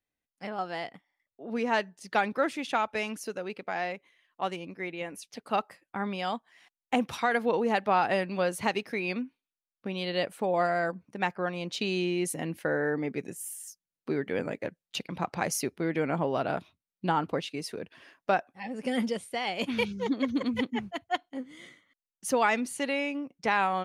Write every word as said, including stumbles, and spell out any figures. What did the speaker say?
I love it. We had gone grocery shopping so that we could buy all the ingredients to cook our meal. And part of what we had bought in was heavy cream. We needed it for the macaroni and cheese and for maybe this, we were doing like a chicken pot pie soup. We were doing a whole lot of non-Portuguese food. But I was going to just say. So I'm sitting down